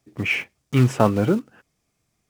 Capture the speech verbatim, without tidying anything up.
etmiş insanların